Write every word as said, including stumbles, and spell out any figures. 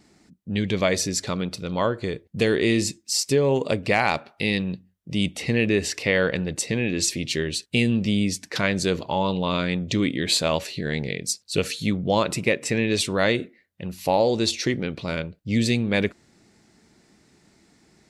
new devices come into the market, there is still a gap in the tinnitus care and the tinnitus features in these kinds of online do-it-yourself hearing aids. So if you want to get tinnitus right and follow this treatment plan using medical